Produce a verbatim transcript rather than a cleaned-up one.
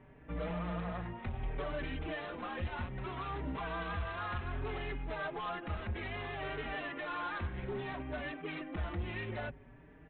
Мы с тобой потеряли, не сойти с нами.